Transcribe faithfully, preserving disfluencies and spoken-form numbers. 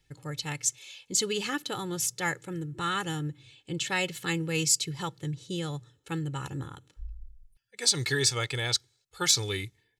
cortex. And so we have to almost start from the bottom and try to find ways to help them heal from the bottom up. I guess I'm curious if I can ask personally,